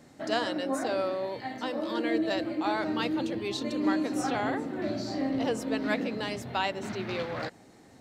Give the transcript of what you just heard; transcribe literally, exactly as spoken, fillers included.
done, and so I'm honored that our, my contribution to MarketStar has been recognized by the Stevie Award.